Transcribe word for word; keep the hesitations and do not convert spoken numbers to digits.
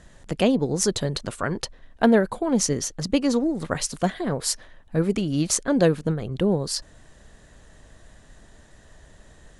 The gables are turned to the front, and there are cornices as big as all the rest of the house, over the eaves and over the main doors.